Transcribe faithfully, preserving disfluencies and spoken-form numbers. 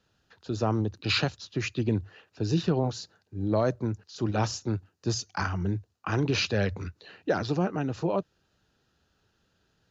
zusammen mit geschäftstüchtigen Versicherungsleuten zu Lasten des armen Angestellten. Ja, soweit meine Vorurteile.